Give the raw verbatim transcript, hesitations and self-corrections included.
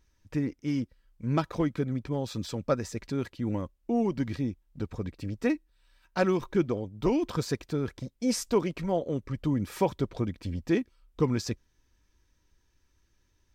et macroéconomiquement, ce ne sont pas des secteurs qui ont un haut degré de productivité, alors que dans d'autres secteurs qui historiquement ont plutôt une forte productivité, comme le secteur